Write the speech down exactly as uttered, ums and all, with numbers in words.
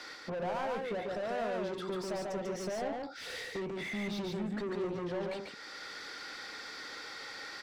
Voilà, et puis après, euh, j'ai trouvé ça intéressant. Et puis j'ai vu que les gens qui...